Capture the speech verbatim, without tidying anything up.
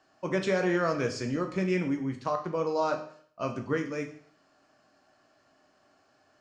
I'll get you out of here on this. In your opinion, we, we've talked about a lot of the Great Lake